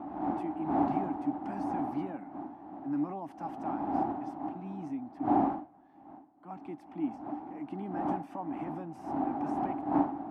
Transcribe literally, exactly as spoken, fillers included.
to endure, to persevere in the middle of tough times is pleasing to God. God gets pleased. Can you imagine from heaven's perspective?